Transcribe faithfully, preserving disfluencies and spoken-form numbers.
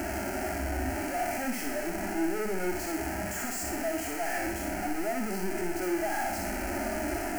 Occasionally, we really need to twist the base around, and the way that we can do that